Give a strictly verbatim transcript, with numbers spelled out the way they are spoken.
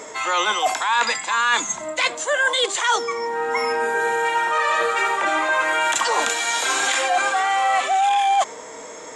For a little private time? That critter needs help! Oh.